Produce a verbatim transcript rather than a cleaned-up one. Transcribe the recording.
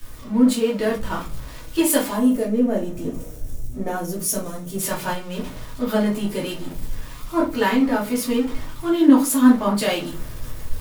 مجھے ڈر تھا کہ صفائی کرنے والی ٹیم نازک سامان کی صفائی میں غلطی کرے گی اور کلائنٹ آفس میں انہیں نقصان پہنچائے گی۔